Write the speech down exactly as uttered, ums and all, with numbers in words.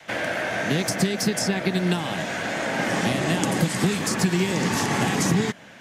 Nix takes it second and nine. And now completes to the edge. That's